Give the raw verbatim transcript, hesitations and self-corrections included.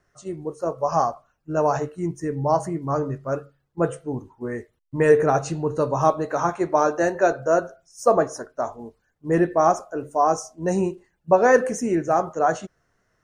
कराची मुर्तज़ा वहाब लवाहिकीन से माफी मांगने पर मजबूर हुए। मेयर कराची मुर्तज़ा वहाब ने कहा कि वालिदैन का दर्द समझ सकता हूँ, मेरे पास अल्फाज नहीं, बगैर किसी इल्जाम तराशी